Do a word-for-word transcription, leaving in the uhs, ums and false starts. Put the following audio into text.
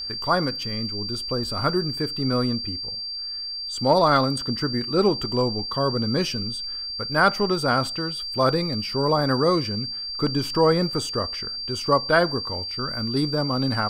that climate change will displace one hundred fifty million people. Small islands contribute little to global carbon emissions, but natural disasters, flooding, and shoreline erosion could destroy infrastructure, disrupt agriculture, and leave them uninhabitable.